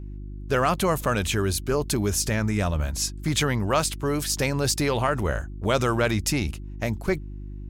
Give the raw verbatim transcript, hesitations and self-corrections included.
Their outdoor furniture is built to withstand the elements, featuring rust-proof stainless steel hardware, weather-ready teak, and quick